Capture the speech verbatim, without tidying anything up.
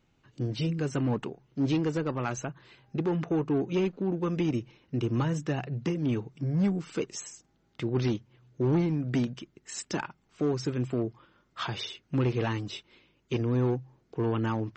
njinga za moto, njinga za kapalasa, ndipo mphoto yayikulu kwambiri ndi Mazda Demio New Face. Tikuti win big star four seven four hash mulekelanji inuyo kulowa nawo